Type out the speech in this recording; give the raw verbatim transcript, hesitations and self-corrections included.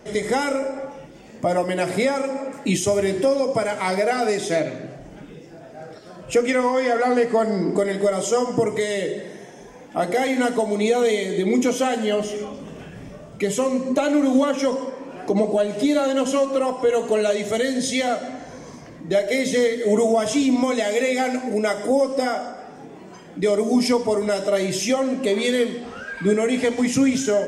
Festejar, para homenajear y sobre todo para agradecer. Yo quiero hoy hablarles con, con el corazón porque acá hay una comunidad de, de muchos años que son tan uruguayos como cualquiera de nosotros, pero con la diferencia de aquel uruguayismo le agregan una cuota de orgullo por una tradición que viene de un origen muy suizo.